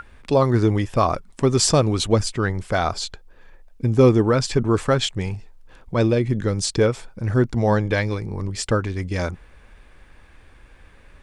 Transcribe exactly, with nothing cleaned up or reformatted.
longer than we thought, for the sun was westering fast, and though the rest had refreshed me, my leg had grown stiff and hurt the more in dangling when we started again.